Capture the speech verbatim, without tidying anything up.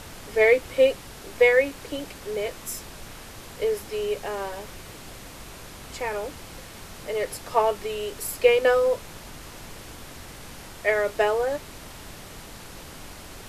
Very Pink, Very Pink Knits is the uh, channel, and it's called the Skano Arabella